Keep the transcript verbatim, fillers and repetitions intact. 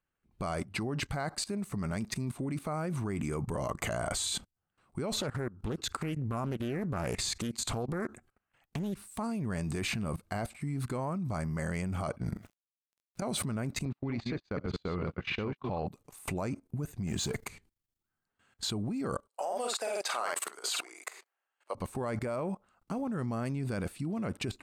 by George Paxton from a nineteen forty-five radio broadcast. We also heard Blitzkrieg Bombardier by Skeets Tolbert, and a fine rendition of After You've Gone by Marion Hutton. That was from a nineteen forty-six episode of a show called Flight with Music. So we are almost out of time for this week. But before I go, I want to remind you that if you want to just